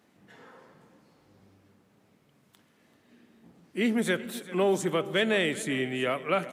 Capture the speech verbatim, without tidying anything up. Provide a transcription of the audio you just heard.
Ihmiset nousivat veneisiin ja lähtivät